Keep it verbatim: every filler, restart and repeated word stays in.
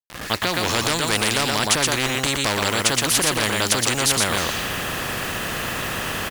आता वहदम vanilla matcha green tea पावडराच्या दुसऱ्या ब्रँडाचो जिनस मेळ्ळो.